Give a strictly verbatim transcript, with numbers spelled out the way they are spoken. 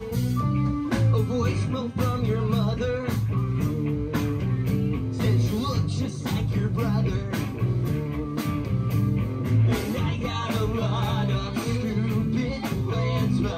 A voicemail from your mother says you look just like your brother. And I got a lot of stupid plans, but